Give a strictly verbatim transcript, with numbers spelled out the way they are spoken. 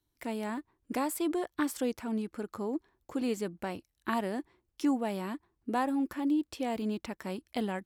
काया गासैबो आश्रय थावनिफोरखौ खुलिजोब्बाय आरो किउबाया बारहुंखानि थियारिनि थाखाय एलार्ट।